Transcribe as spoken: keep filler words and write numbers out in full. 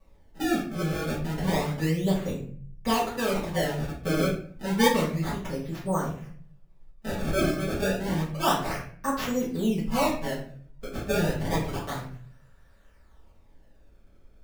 Tom doing nothing. Jack goes to them, and then he should take his wife. What? Absolutely, he's a partner.